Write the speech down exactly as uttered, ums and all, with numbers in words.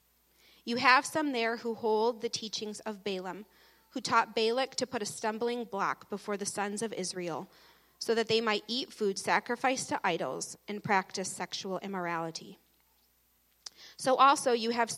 You have some there who hold the teachings of Balaam, who taught Balak to put a stumbling block before the sons of Israel, so that they might eat food sacrificed to idols and practice sexual immorality. So also you have